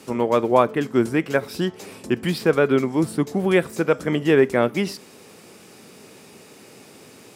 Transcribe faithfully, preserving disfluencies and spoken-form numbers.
On aura droit à quelques éclaircies et puis ça va de nouveau se couvrir cet après-midi avec un risque